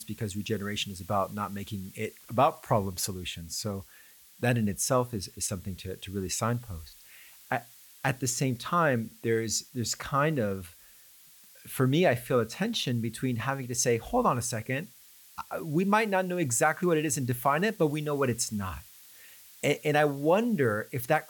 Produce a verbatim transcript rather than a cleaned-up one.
because regeneration is about not making it about problem solutions. So that in itself is, is something to, to really signpost. At, at the same time, there's there's kind of, for me, I feel a tension between having to say, hold on a second, we might not know exactly what it is and define it, but we know what it's not. And, and I wonder if that